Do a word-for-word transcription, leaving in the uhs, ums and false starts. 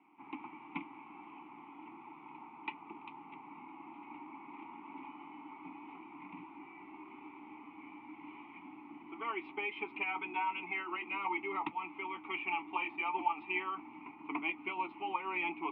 Very spacious cabin down in here. Right now we do have one filler cushion in place, the other one's here to make fill its full area into a